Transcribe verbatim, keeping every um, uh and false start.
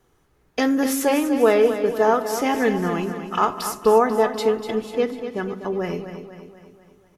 In the same way, without Saturn knowing, Ops bore Neptune and hid him away.